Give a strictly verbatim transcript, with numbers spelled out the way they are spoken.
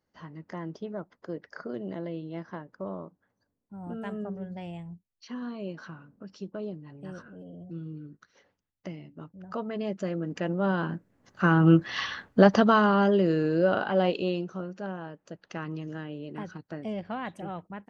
สถานการณ์ที่แบบเกิดขึ้นอะไรอย่างเงี้ยค่ะก็อ๋ออืมตามความรุนแรงใช่ค่ะก็คิดว่าอย่างนั้นเออนะคะเอออืมแต่แบบเนาะก็ไม่แน่ใจเหมือนกันว่าทางรัฐบาลหรืออะไรเองเขาจะจัดการยังไงอาจนะคะแต่ เออเขาอาจจะออกมาตร